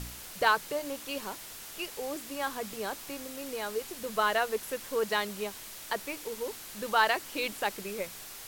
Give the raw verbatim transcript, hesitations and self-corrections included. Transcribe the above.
Doctor ਨੇ ਕਿਹਾ ਕੀ ਉਸ ਦੀਆਂ ਹੱਡੀਆਂ ਤਿੰਨ ਮਹੀਨਿਆਂ ਵਿੱਚ ਦੁਬਾਰਾ ਵਿਕਸਤ ਹੋ ਜਾਣਗੀਆਂ ਅਤੇ ਉਹ ਦੁਬਾਰਾ ਖੇਡ ਸਕਦੀ ਹੈ।